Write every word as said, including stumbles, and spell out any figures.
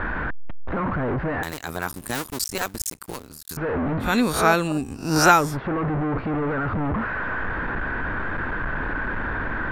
אוקיי, אבל אנחנו כן אוכלוסייה בסיכון. זה נשמע לי בכלל מוזר. זה שלא דיבור כאילו, ואנחנו...